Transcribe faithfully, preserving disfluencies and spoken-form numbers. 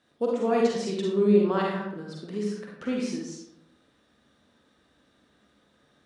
What right has he to ruin my happiness with his caprices?